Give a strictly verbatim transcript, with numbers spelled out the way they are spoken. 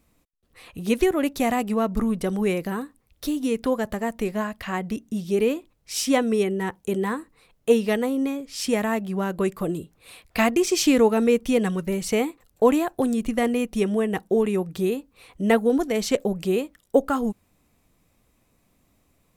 Gĩthiũrũrĩ kĩa rangi wa buruu njamu wega kĩigĩtwo gatagatĩ ga kandi igĩrĩ cia mĩena ĩna ĩiganaine cia rangi wa ngoikoni. Kandi ici ciĩrũgamĩtie na mũthece ũrĩa ũnyitithanĩtie mwena ũrĩa ũngĩ, naguo mũthece ũngĩ ũkahu